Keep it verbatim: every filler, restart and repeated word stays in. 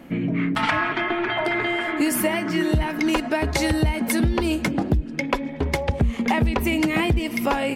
You said you loved me, but you lied to me. Everything I did for you,